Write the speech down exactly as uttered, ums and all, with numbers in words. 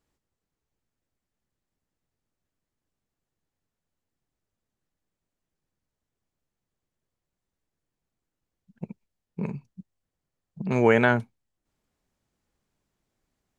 Mm, Buena.